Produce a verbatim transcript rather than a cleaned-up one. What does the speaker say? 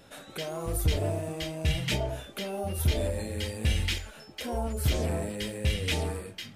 Goes with, goes with, goes with.